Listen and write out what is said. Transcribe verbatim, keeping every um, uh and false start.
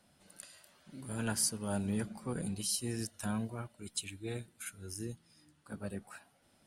Rwanasobanuye ko indishyi zitangwa hakurikijwe ubushobozi bw'abaregwa.